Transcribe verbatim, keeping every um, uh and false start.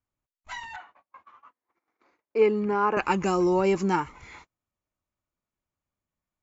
Эльнара Агалоевна!